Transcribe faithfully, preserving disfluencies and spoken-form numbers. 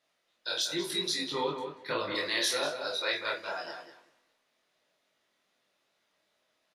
Es diu fins i tot que la vienesa es va inventar allà.